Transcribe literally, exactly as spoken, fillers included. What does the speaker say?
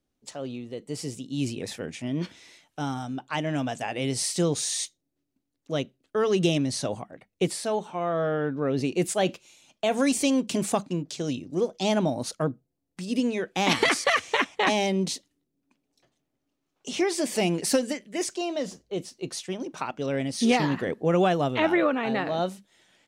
tell you that this is the easiest version. Um, I don't know about that. It is still st- like early game is so hard. It's so hard, Rosie. It's like everything can fucking kill you. Little animals are beating your ass. And here's the thing. So th- this game is, it's extremely popular and it's extremely yeah. great. What do I love about Everyone it? Everyone I know. I love